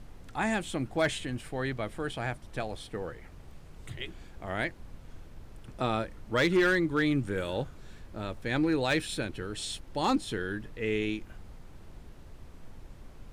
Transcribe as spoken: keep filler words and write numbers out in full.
I have some questions for you, but first I have to tell a story. Okay. All right. Uh, right here in Greenville, uh, Family Life Center sponsored a